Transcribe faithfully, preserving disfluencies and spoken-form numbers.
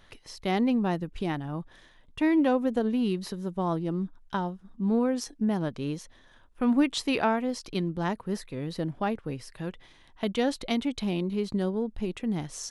standing by the piano, turned over the leaves of the volume of Moore's Melodies, from which the artist in black whiskers and white waistcoat had just entertained his noble patroness